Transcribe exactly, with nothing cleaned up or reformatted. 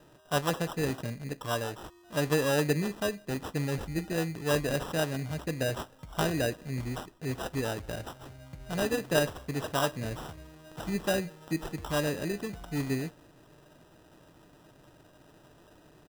الركة كريكن عندك عليك. Identify text the most detailed wide Australian hacker dash highlight in this X D I task. Another task is sharpness. This side keeps the color a little further